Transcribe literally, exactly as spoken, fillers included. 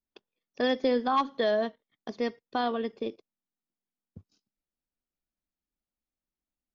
Stimulating laughter as they pirouetted.